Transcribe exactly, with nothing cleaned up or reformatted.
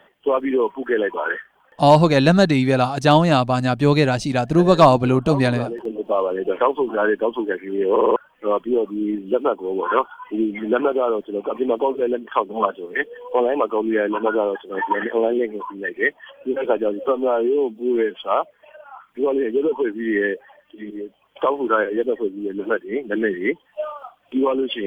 သွားပြီးတော့ပို့ခဲ့လိုက်ပါတယ်အော်ဟုတ်ကဲ့လက်မှတ်တွေကြီးပဲလားအကြောင်းအရာဘာညာပြောခဲ့တာရှိလားသူတို့ဘက်ကရောဘယ်လိုတုံ့ပြန်လဲပါပါလေတောင်းဆိုကြတယ်တောင်းဆိုကြကြီးရောပြီးတော့ဒီလက်မှတ်ကိုပေါ့နော်ဒီလက်မှတ်ကတော့ကျွန်တော်အပြင်မှာကောက်တဲ့လက်မှတ်ထောက်သုံးပါဆိုရင် online မှာကောက်ရတဲ့လက်မှတ်ကတော့ကျွန်တော်ဒီ online link ကိုပြီးလိုက်တယ်ဒီအခါကျတော့ဒီပမာရိုးပို့ရစာဒီကလေးရက်ရက်ဖွဲ့ပြီးရဲ့ဒီတောင်းဆိုကြရဲ့ရက်ရက်ဖွဲ့ပြီးရဲ့လက်မှတ်တွေလက်မှတ်တွေပြီးသွားလို့ရှိ